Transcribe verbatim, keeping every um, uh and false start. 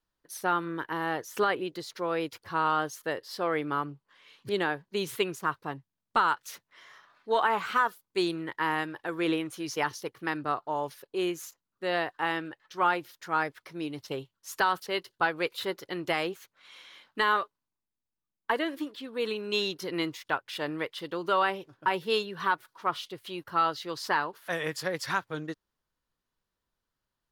some uh, slightly destroyed cars that, sorry, Mum, you know, these things happen. But what I have been um, a really enthusiastic member of is the um, Drive Tribe community, started by Richard and Dave. Now, I don't think you really need an introduction, Richard, although I, I hear you have crushed a few cars yourself. It's, it's happened.